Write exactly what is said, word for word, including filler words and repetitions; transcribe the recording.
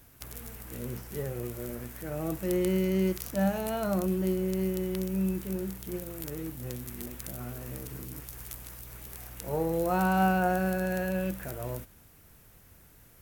The silver trumpet sounding to children the cry. Oh, I'll cut off